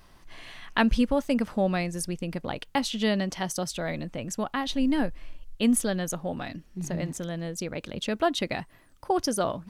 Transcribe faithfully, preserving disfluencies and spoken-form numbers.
And people think of hormones as we think of like estrogen and testosterone and things. Well, actually, no. Insulin is a hormone. Mm-hmm. So insulin is your regulator of blood sugar. Cortisol,